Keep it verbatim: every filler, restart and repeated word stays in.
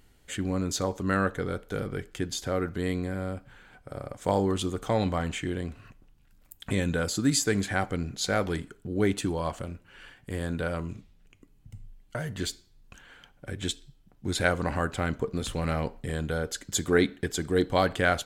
She won in South America that uh, the kids touted being uh, uh, followers of the Columbine shooting. And uh, so these things happen, sadly, way too often. And um, I just, I just was having a hard time putting this one out. And uh, it's it's a great it's a great podcast.